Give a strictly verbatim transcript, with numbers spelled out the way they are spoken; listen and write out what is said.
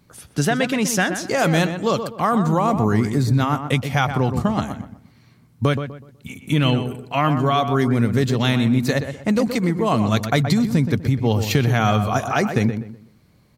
Does that make any sense? Yeah, man. Look, armed robbery is not a capital crime. But, you know, armed robbery when a vigilante meets... And don't get me wrong, like, I do think that people should have... I, I think